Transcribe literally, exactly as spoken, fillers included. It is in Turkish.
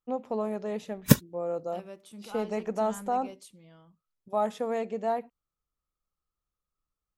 Bunu Polonya'da yaşamıştım bu arada. Evet, çünkü Şeyde Isaac trende Gdansk'tan geçmiyor. Varşova'ya gider